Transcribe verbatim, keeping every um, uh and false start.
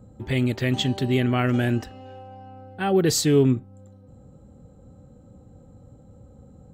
paying attention to the environment. I would assume